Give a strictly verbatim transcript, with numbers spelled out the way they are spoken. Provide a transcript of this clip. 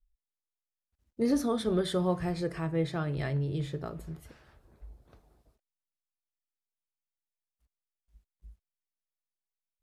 你是从什么时候开始咖啡上瘾啊？你意识到自己？